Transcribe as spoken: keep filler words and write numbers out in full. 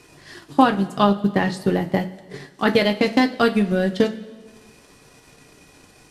harminc alkutás született. A gyerekeket a gyümölcsök